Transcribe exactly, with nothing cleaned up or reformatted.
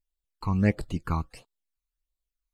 Connecticut